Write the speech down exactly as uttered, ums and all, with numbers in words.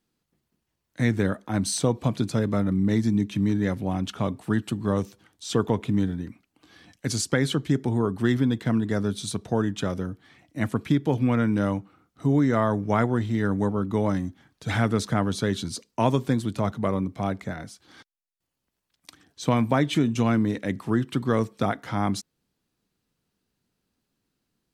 Hey there, I'm so pumped to tell you about an amazing new community I've launched called Grief to Growth Circle Community. It's a space for people who are grieving to come together to support each other, and for people who want to know who we are, why we're here, where we're going, to have those conversations, all the things we talk about on the podcast. So I invite you to join me at grief to growth dot com